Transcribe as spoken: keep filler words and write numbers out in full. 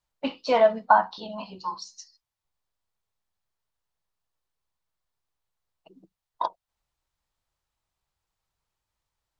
Picture अभी बाकी है मेरी दोस्त।